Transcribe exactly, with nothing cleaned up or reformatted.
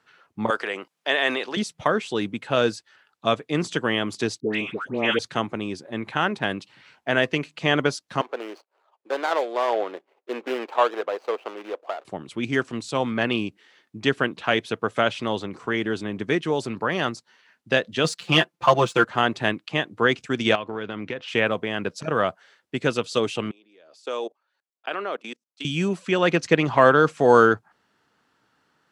marketing, and, and at least partially because of Instagram's disdain for cannabis companies and content. And I think cannabis companies, they're not alone in being targeted by social media platforms. We hear from so many different types of professionals and creators and individuals and brands that just can't publish their content, can't break through the algorithm, get shadow banned, et cetera, because of social media. So I don't know. Do you, do you feel like it's getting harder for